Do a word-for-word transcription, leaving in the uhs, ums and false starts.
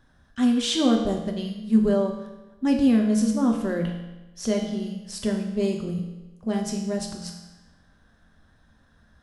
"I am sure, Bethany, you will, my dear Missus Lawford," said he, stirring vaguely, glancing restless.